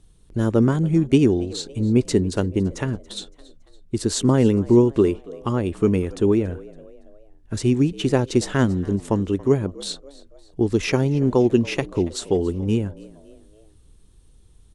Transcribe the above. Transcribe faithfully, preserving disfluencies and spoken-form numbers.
Now the man who deals in mittens and in tabs is a smiling broadly, eye from ear to ear, as he reaches out his hand and fondly grabs all the shining golden shekels falling near.